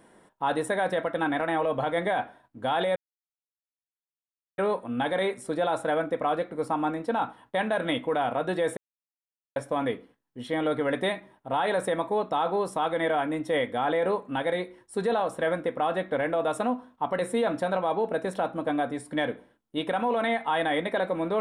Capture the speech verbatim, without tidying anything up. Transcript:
ఆ దిశగా చేపట్టిన నిర్ణయంలో భాగంగా గాలేరు నగరి సుజల స్రవంతి ప్రాజెక్టుకు సంబంధించిన టెండర్ని కూడా రద్దు చేస్తోంది. విషయంలోకి వెళితే రాయలసీమకు తాగు సాగునీరు అందించే గాలేరు నగరి సుజల స్రవంతి ప్రాజెక్టు రెండో దశను అప్పటి సీఎం చంద్రబాబు ప్రతిష్టాత్మకంగా తీసుకున్నారు. ఈ క్రమంలోనే ఆయన ఎన్నికలకు ముందు